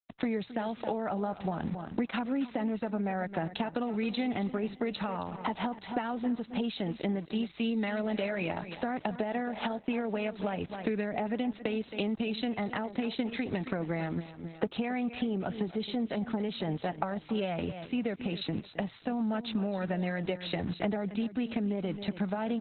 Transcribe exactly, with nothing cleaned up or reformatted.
For yourself or a loved one, Recovery Centers of America, Capital Region and Bracebridge Hall have helped thousands of patients in the D C, Maryland area start a better, healthier way of life through their evidence-based inpatient and outpatient treatment programs. The caring team of physicians and clinicians at R C A see their patients as so much more than their addiction and are deeply committed to providing